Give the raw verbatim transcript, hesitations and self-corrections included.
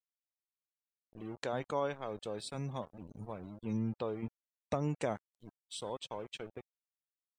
了解該校在新學年為應對登革熱所採取的